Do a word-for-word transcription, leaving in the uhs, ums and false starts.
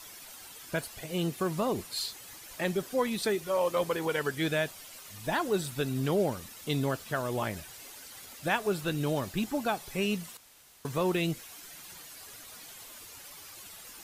That's paying for votes. And before you say, no, nobody would ever do that, that was the norm in North Carolina. That was the norm. People got paid for voting